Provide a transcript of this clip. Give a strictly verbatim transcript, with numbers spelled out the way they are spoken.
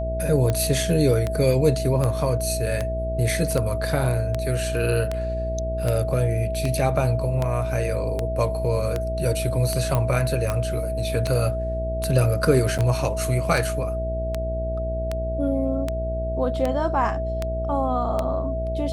哎，我其实有一个问题，我很好奇，哎，你是怎么看，就是呃，关于居家办公啊，还有包括要去公司上班这两者，你觉得这两个各有什么好处与坏处啊？嗯，我觉得吧，呃，就是